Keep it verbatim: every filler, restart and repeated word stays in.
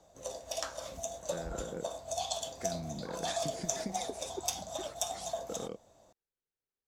آه كان